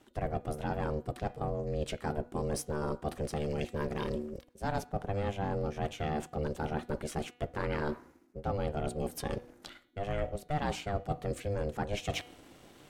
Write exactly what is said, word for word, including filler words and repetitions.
którego pozdrawiam, podklepał mi ciekawy pomysł na podkręcenie moich nagrań. Zaraz po premierze możecie w komentarzach napisać pytania do mojego rozmówcy. Jeżeli uzbiera się pod tym filmem dwadzieścia